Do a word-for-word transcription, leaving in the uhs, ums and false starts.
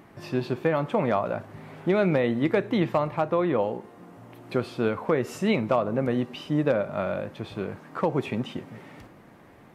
其实是非常重要的，因为每一个地方它都有，就是会吸引到的那么一批的呃，就是客户群体。